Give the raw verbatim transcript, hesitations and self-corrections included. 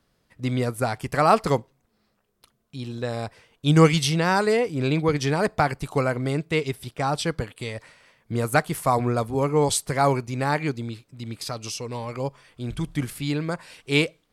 di Miyazaki. Tra l'altro il, in originale, in lingua originale particolarmente efficace, perché Miyazaki fa un lavoro straordinario di, mi- di mixaggio sonoro in tutto il film, e